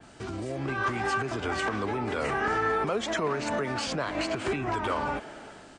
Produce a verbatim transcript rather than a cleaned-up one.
Warmly greets visitors from the window. Most tourists bring snacks to feed the dog.